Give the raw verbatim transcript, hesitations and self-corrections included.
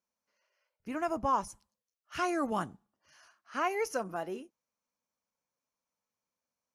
If you don't have a boss, hire one. Hire somebody